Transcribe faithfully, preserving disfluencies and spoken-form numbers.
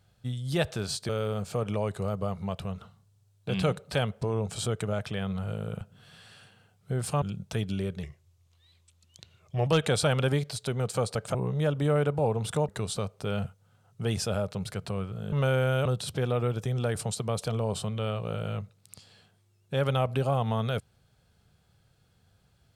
Jättestor fördel A I K här i början på matchen. Det är ett mm. högt tempo och de försöker verkligen uh, fram tidig ledning. Man brukar säga men det viktigaste mot första kvart. Mjällby gör ju det bra. De skapar så att uh, visa här att de ska ta med uh, utspelade ett inlägg från Sebastian Larsson där uh, även Abdirahman